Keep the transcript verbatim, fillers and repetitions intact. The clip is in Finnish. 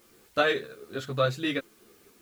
Tai josko taisi liike